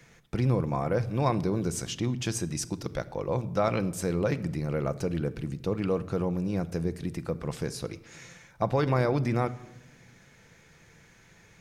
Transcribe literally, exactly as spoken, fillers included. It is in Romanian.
Prin urmare, nu am de unde să știu ce se discută pe acolo, dar înțeleg din relatările privitorilor că România T V critică profesorii. Apoi mai aud din alt...